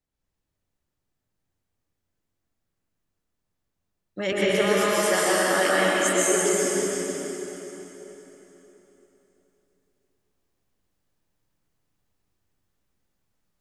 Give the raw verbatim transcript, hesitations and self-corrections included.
Oui, exactement, c'est ça. Ouais, ouais, c'est assez